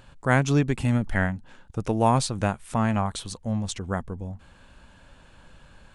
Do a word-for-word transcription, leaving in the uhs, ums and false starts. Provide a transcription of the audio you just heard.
gradually became apparent that the loss of that fine ox was almost irreparable.